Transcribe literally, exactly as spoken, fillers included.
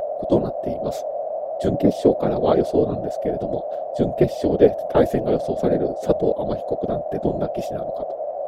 ことになっています。準決勝からは予想なんですけれども、準決勝で対戦が予想される佐藤天彦九段ってどんな棋士なのかと